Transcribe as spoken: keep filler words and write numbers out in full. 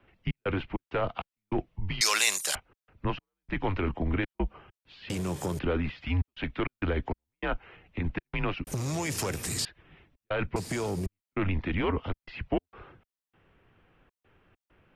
y la respuesta ha sido violenta, no solamente contra el Congreso, sino contra distintos sectores de la economía en términos muy fuertes. Ya el propio ministro del Interior anticipó